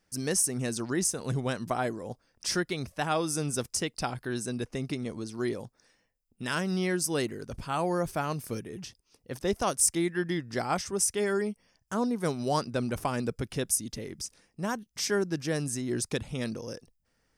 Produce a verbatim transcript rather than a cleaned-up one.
missing has recently went viral, tricking thousands of TikTokers into thinking it was real. Nine years later, the power of found footage. If they thought Skater Dude Josh was scary, I don't even want them to find the Poughkeepsie tapes. Not sure the Gen Zers could handle it.